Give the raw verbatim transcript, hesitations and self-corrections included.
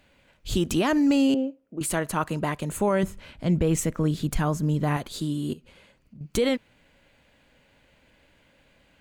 He D M'd me. We started talking back and forth. And basically he tells me that he didn't